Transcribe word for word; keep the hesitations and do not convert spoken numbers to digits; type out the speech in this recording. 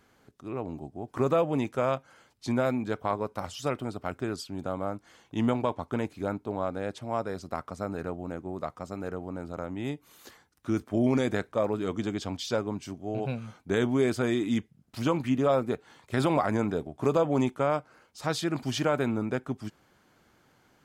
끌어온 거고 그러다 보니까 지난 이제 과거 다 수사를 통해서 밝혀졌습니다만 이명박 박근혜 기간 동안에 청와대에서 낙하산 내려보내고 낙하산 내려보낸 사람이 그 보훈의 대가로 여기저기 정치자금 주고 으흠. 내부에서의 이 부정 비리가 계속 만연되고 그러다 보니까 사실은 부실화됐는데 그 부